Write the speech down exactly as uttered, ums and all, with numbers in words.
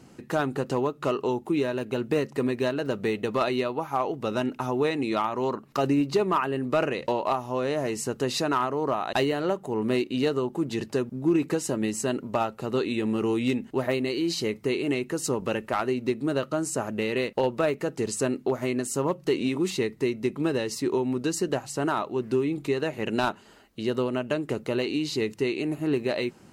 kaamka Tawakkal oo ku yaala galbeedka magaalada Baydhabo ayaa waxa u badan haween iyo caruur. Khadiija Macalin Barre oo ah hooyo haysata shan caruur ah ayaan la kulmay iyadoo ku jirta guri ka samaysan baakado iyo marooyin. Waxayna ii sheegtay inay ka soo barakacday degmada Qansax Dheere oo bay ka tirsan, waxayna sababta iigu sheegtay degmadaasi oo muddo saddex sano ah wadooyinkeeda xirnaa, iyadoona dhanka kale ii sheegtay in xilliga ay